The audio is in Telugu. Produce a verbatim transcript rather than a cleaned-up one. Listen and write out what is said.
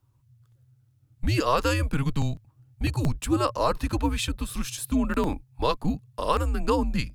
మీ ఆదాయం పెరుగుతూ, మీకు ఉజ్వల ఆర్థిక భవిష్యత్తు సృష్టిస్తూ ఉండడం మాకు ఆనందంగా ఉంది.